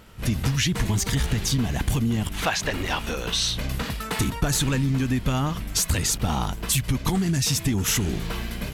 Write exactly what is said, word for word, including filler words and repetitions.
T'es bougé pour inscrire ta team à la première Fast and Nervous. T'es pas sur la ligne de départ? Stresse pas, tu peux quand même assister au show.